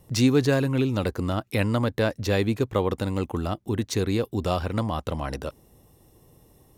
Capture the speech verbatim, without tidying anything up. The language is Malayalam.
ജീവജാലങ്ങളിൽ നടക്കുന്ന എണ്ണമറ്റ ജൈവിക പ്രവർത്തനങ്ങൾക്കുള്ള ഒരു ചെറിയ ഉദാഹരണം മാത്രമാണിത്.